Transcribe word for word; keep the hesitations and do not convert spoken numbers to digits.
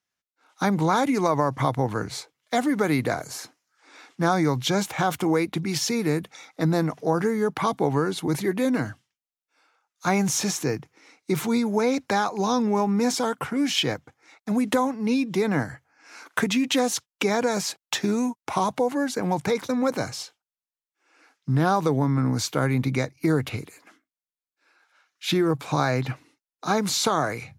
I'm glad you love our popovers. Everybody does. Now you'll just have to wait to be seated and then order your popovers with your dinner. I insisted, if we wait that long, we'll miss our cruise ship, and we don't need dinner. Could you just get us two popovers and we'll take them with us? Now the woman was starting to get irritated. She replied, I'm sorry,